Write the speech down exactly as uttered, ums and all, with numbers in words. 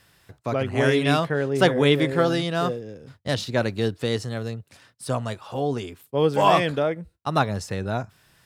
fucking like hair, you know? Curly it's like hair, wavy yeah, curly, you know? Yeah, yeah. yeah, she got a good face and everything. So I'm like, holy What was fuck. her name, Doug? I'm not going to say that.